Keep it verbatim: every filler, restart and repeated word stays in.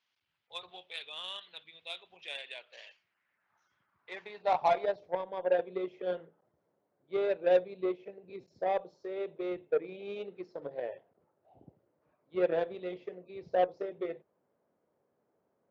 और वो पैगाम नबियों तक पहुंचाया जाता है। It is the highest form of revelation, ये रेविलेशन की सबसे बेहतरीन किस्म है, ये रेविलेशन की सबसे बेहतरीन